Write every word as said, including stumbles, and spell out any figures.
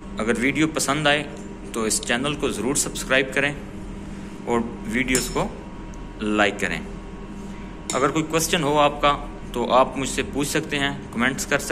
अगर वीडियो पसंद आए तो इस चैनल को ज़रूर सब्सक्राइब करें और वीडियोस को लाइक करें। अगर कोई क्वेश्चन हो आपका तो आप मुझसे पूछ सकते हैं, कमेंट्स कर सकते हैं।